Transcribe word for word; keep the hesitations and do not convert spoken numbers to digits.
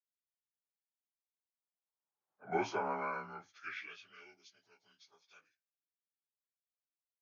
بص انا ما ما افتكرش الاسامي قوي، بس ممكن اكون اتفرجت عليه.